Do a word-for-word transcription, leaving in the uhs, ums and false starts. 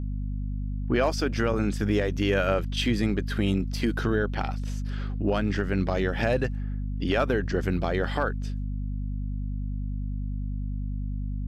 We also drill into the idea of choosing between two career paths, one driven by your head, the other driven by your heart.